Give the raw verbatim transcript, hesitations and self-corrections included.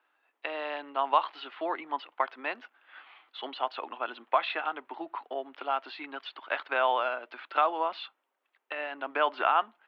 En dan wachtte ze voor iemands appartement. Soms had ze ook nog wel eens een pasje aan de broek om te laten zien dat ze toch echt wel uh, te vertrouwen was. En dan belde ze aan.